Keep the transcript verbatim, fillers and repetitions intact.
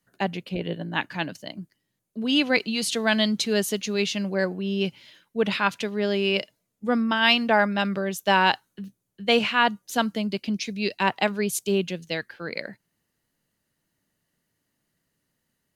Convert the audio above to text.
educated and that kind of thing. We re- used to run into a situation where we would have to really remind our members that they had something to contribute at every stage of their career.